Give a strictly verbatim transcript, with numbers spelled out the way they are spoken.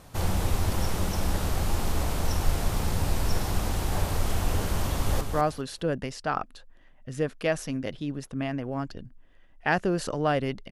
Where Roslu stood, they stopped, as if guessing that he was the man they wanted. Athos alighted